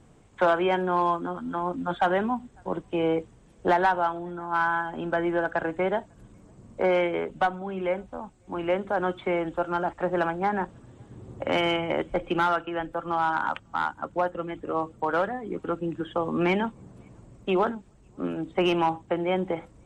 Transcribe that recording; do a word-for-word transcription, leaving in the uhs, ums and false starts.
todavía no, no, no, no sabemos porque la lava aún no ha invadido la carretera. Eh, va muy lento, muy lento. Anoche, en torno a las tres de la mañana, eh, se estimaba que iba en torno a, a, a cuatro metros por hora, yo creo que incluso menos. Y bueno, seguimos pendientes.